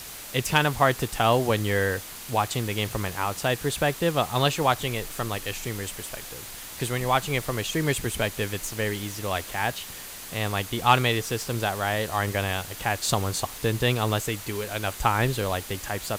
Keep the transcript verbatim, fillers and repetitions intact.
it's kind of hard to tell when you're watching the game from an outside perspective, uh, unless you're watching it from like a streamer's perspective. Because when you're watching it from a streamer's perspective, it's very easy to like catch, and like the automated systems at Riot aren't gonna catch someone soft inting unless they do it enough times or like they type something